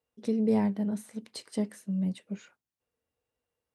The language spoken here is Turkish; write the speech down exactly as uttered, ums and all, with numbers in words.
Bir yerden asılıp çıkacaksın mecbur.